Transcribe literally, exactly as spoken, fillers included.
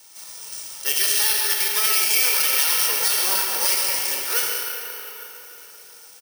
They just happen to be running here right now, so that's why I'm away from the group.